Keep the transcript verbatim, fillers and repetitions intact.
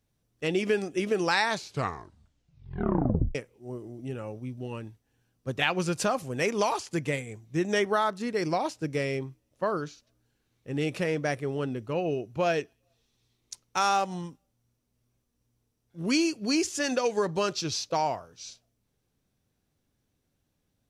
And even even last time, it, you know, we won. But that was a tough one. They lost the game. Didn't they, Rob G? They lost the game first and then came back and won the gold. But um, we we send over a bunch of stars.